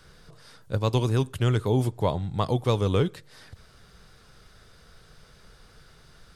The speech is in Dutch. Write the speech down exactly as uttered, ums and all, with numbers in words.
Uh, waardoor het heel knullig overkwam, maar ook wel weer leuk.